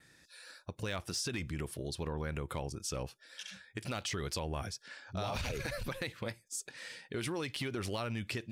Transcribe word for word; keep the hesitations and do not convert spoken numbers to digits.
A play off the city beautiful is what Orlando calls itself. It's not true. It's all lies. Uh, but anyways, it was really cute. There's a lot of new kittens